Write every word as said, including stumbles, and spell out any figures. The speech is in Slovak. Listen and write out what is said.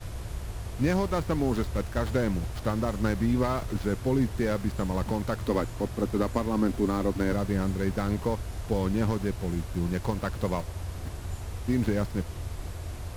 Nehoda sa môže stať každému. Štandardné býva, že polícia by sa mala kontaktovať. Podpredseda parlamentu Národnej rady Andrej Danko po nehode políciu nekontaktoval. Tým, že jasne